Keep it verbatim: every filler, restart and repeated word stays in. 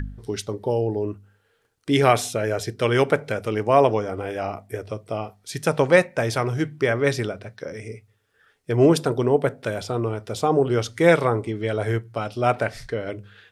puiston koulun pihassa ja sitten oli opettajat oli valvojana ja, ja tota, sitten satoi vettä, ei saanut hyppiä vesilätäköihin. Ja muistan, kun opettaja sanoi, että Samuli, jos kerrankin vielä hyppäät lätäkköön,